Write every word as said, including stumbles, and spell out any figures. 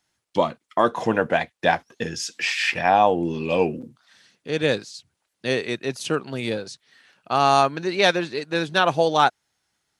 but our cornerback depth is shallow. It is. It it, it certainly is. Um, yeah, there's there's not a whole lot